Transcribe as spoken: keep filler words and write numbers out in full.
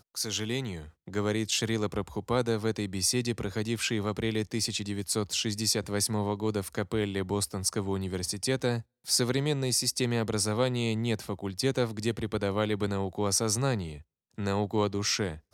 К сожалению, говорит Шрила Прабхупада в этой беседе, проходившей в апреле тысяча девятьсот шестьдесят восьмого года в капелле Бостонского университета, в современной системе образования нет факультетов, где преподавали бы науку о сознании, науку о душе,